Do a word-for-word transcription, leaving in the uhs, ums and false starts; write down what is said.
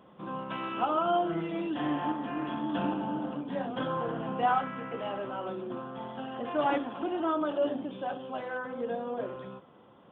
Down, looking at it, hallelujah. And so I put it on my little cassette player, you know, and